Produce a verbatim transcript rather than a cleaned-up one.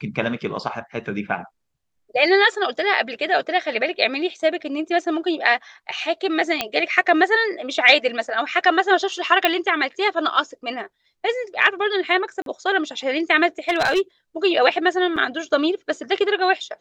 ممكن كلامك يبقى صح في الحته دي فعلا. لان انا اصلا قلت لها قبل كده، قلت لها خلي بالك اعملي حسابك ان انت مثلا ممكن يبقى حاكم مثلا، جالك حكم مثلا مش عادل مثلا، او حكم مثلا ما شافش الحركه اللي انت عملتيها فنقصك منها. لازم تبقي عارفه برضه ان الحياه مكسب وخساره، مش عشان انت عملتي حلو قوي ممكن يبقى واحد مثلا ما عندوش ضمير بس اداكي درجه وحشه.